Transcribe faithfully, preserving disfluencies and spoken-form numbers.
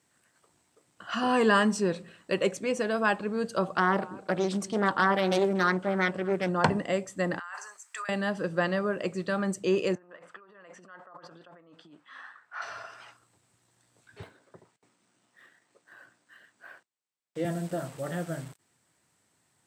I'll answer. Let X be a set of attributes of R, a relation schema R, and A is a non-prime attribute and not in X, then R is two N F if whenever X determines A is an exclusion and X is not proper subset of any key. Hey Ananta, what happened?